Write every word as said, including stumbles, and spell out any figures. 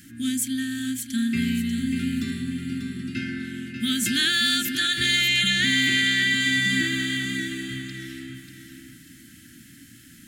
was left unaided, was left unaided.